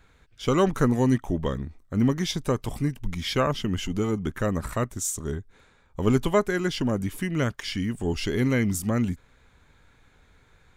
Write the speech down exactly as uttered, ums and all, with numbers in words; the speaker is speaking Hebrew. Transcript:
שלום, כאן רוני קובן. אני מגיש את התוכנית פגישה שמשודרת בכאן אחת עשרה, אבל לטובת אלה שמעדיפים להקשיב או שאין להם זמן ל...